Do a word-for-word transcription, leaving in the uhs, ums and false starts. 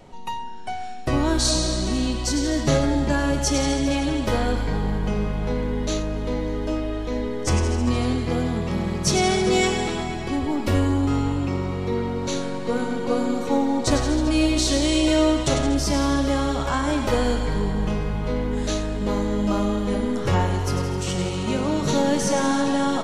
我是一只等待千年的狐，千年等候，千年孤独。滚滚红尘里，谁又种下了爱的苦？茫茫人海中，谁又喝下了